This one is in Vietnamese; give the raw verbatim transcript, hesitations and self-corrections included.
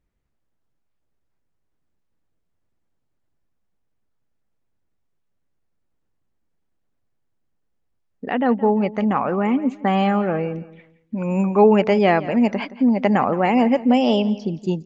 Lỡ đâu gu người ta nội quá thì sao rồi? Ừ, gu người ta giờ bởi người ta thích, người ta nội quá, người ta thích mấy em chìm chìm